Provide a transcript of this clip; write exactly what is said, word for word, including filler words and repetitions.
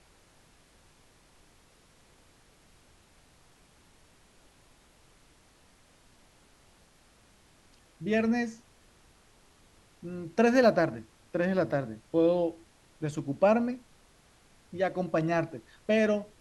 Viernes, mm, tres de la tarde, tres de la tarde. Puedo desocuparme y acompañarte, pero